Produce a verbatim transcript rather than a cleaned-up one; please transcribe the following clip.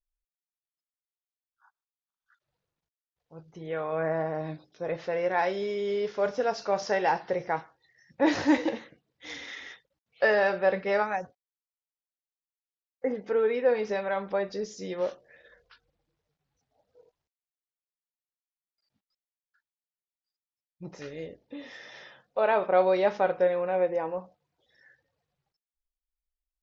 Oddio, eh, preferirei forse la scossa elettrica. Eh, perché, vabbè, il prurito mi sembra un po' eccessivo. Sì. Ora provo io a fartene una, vediamo.